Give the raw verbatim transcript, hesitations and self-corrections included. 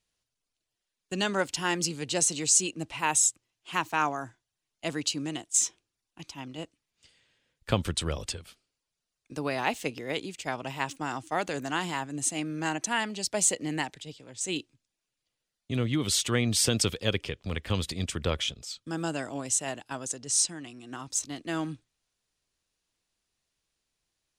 The number of times you've adjusted your seat in the past half hour, every two minutes. I timed it. Comfort's relative. The way I figure it, you've traveled a half mile farther than I have in the same amount of time just by sitting in that particular seat. You know, you have a strange sense of etiquette when it comes to introductions. My mother always said I was a discerning and obstinate gnome.